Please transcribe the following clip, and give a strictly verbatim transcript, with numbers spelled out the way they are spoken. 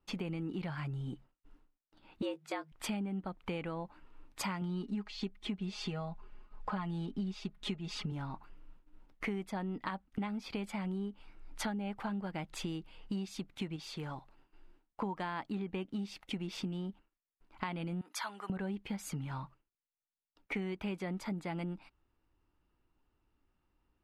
기대는 이러하니 옛적 재는 법대로 장이 육십 규빗이요 광이 이십 규빗이며 그 전 앞 낭실의 장이 전의 광과 같이 이십 규빗이요 고가 백이십 규빗이니 안에는 정금으로 입혔으며 그 대전 천장은